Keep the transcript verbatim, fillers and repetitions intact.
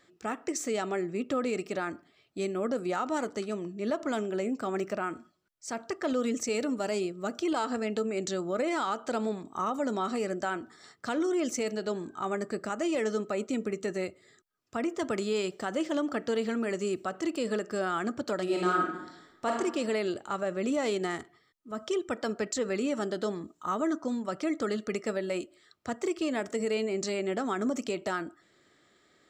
Practice செய்யாமல் வீட்டோடு இருக்கிறான். என்னோடு வியாபாரத்தையும் நிலப்புலன்களையும் கவனிக்கிறான். சட்டக்கல்லூரியில் சேரும் வரை வக்கீல் ஆக வேண்டும் என்று ஒரே ஆத்திரமும் ஆவலுமாக இருந்தான். கல்லூரியில் சேர்ந்ததும் அவனுக்கு கதை எழுதும் பைத்தியம் பிடித்தது. படித்தபடியே கதைகளும் கட்டுரைகளும் எழுதி பத்திரிகைகளுக்கு அனுப்ப தொடங்கினான். பத்திரிகைகளில் அவ வெளியாயின. வக்கீல் பட்டம் பெற்று வெளியே வந்ததும் அவனுக்கும் வக்கீல் தொழில் பிடிக்கவில்லை. பத்திரிகை நடத்துகிறேன் என்று என்னிடம் அனுமதி கேட்டான்.